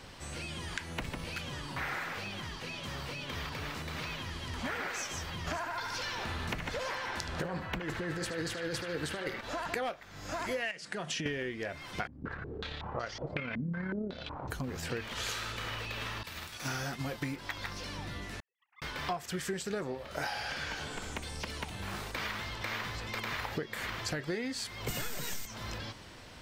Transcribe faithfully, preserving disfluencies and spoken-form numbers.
Come on, move, move this way, this way, this way, this way. Come on. Yes, got you. Yeah. Right. Can't get through. Uh, that might be after we finish the level. Quick, tag these.